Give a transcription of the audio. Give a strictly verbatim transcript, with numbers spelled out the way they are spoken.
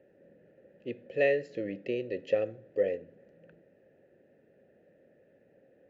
It plans to retain the Jump brand.